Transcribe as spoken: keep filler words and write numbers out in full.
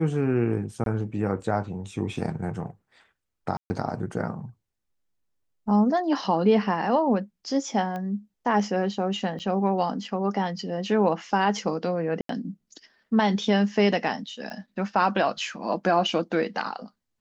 就是算是比较家庭休闲那种，打一打就这样。哦，那你好厉害！因为我之前大学的时候选修过网球，我感觉就是我发球都有点漫天飞的感觉，就发不了球，不要说对打了。